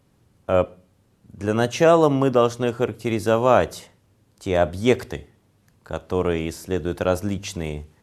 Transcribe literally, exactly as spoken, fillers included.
Для начала мы должны характеризовать те объекты, которые исследуют различные